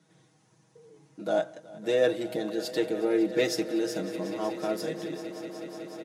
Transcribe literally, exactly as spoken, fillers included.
That there he can just take a very basic lesson from how cards I do.